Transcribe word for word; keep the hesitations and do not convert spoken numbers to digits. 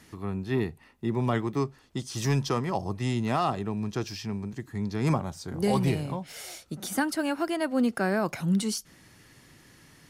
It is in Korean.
그런지 이분 말고도 이 기준점이 어디냐 이런 문자 주시는 분들이 굉장히 많았어요. 네네. 어디예요? 이 기상청에 확인해 보니까요. 경주시